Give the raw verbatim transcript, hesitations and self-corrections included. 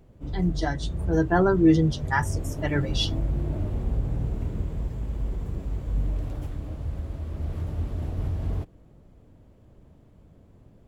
and judge for the Belarusian Gymnastics Federation.